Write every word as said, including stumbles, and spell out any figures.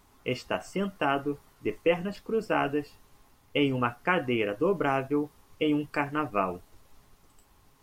está sentado de pernas cruzadas em uma cadeira dobrável em um carnaval.